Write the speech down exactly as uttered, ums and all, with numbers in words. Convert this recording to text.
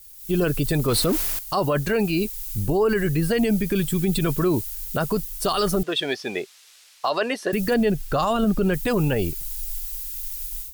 Modular kitchen కోసం ఆ వడ్రంగి బోలెడు డిజైన్ ఎంపికలు చూపించినప్పుడు నాకు చాలా సంతోషం వేసింది. అవన్నీ సరిగ్గా నేను కావాలనుకున్నట్టే ఉన్నాయి.